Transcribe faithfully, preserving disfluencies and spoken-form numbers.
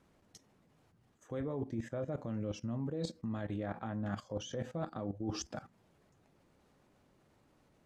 Fue bautizada con los nombres María Ana Josefa Augusta.